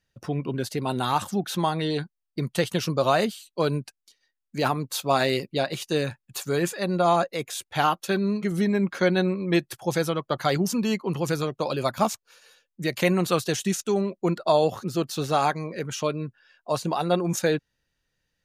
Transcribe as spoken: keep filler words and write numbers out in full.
Punkt um das Thema Nachwuchsmangel im technischen Bereich. Und wir haben zwei ja echte Zwölfender-Experten gewinnen können mit Professor Doktor Kai Hufendieck und Professor Doktor Oliver Kraft. Wir kennen uns aus der Stiftung und auch sozusagen schon aus einem anderen Umfeld.